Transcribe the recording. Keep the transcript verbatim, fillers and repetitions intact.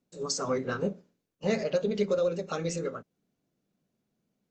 সমস্যা হয় গ্রামে। হ্যাঁ, এটা তুমি ঠিক কথা বলেছো, ফার্মেসির ব্যাপার।